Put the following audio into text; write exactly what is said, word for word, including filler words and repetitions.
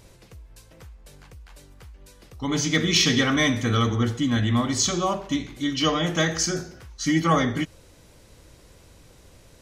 Come si capisce chiaramente dalla copertina di Maurizio Dotti, il giovane Tex si ritrova in prigione